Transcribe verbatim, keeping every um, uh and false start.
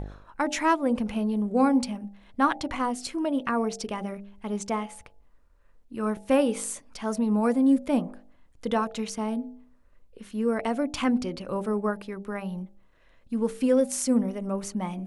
Our traveling companion warned him not to pass too many hours together at his desk. "Your face tells me more than you think," the doctor said. "If you are ever tempted to overwork your brain, you will feel it sooner than most men."